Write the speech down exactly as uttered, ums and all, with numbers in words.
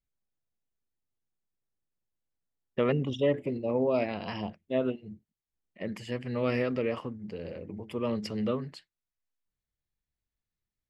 طب انت شايف ان هو ه- فعلا، انت شايف ان هو هيقدر ياخد آه، البطولة من سان داونز؟